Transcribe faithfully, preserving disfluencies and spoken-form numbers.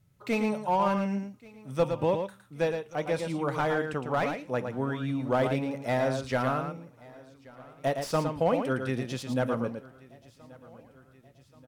working on the book that I guess you were hired to write? Like, were you writing as John at some point, or did it just never...